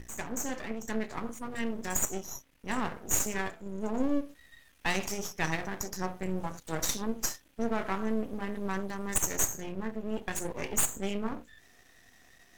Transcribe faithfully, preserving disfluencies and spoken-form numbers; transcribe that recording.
Das Ganze hat eigentlich damit angefangen, dass ich ja, sehr jung eigentlich geheiratet habe, bin nach Deutschland übergegangen mit meinem Mann damals. Er ist Bremer, also er ist Bremer.